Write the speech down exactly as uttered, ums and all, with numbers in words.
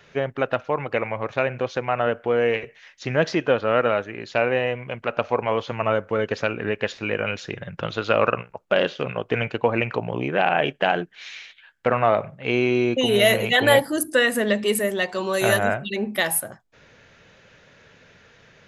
en plataforma, que a lo mejor salen dos semanas después, de- si no exitosa, ¿verdad? Si sale en, en plataforma dos semanas después de que, sale, de que saliera en el cine. Entonces se ahorran unos pesos, no tienen que coger la incomodidad y tal. Pero nada, y Sí, como eh, me, ganan como, justo eso, lo que dices, la comodidad de ajá, estar en casa.